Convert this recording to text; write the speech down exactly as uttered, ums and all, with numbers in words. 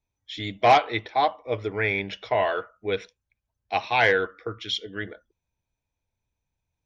She bought a top-of-the-range car with a hire purchase agreement.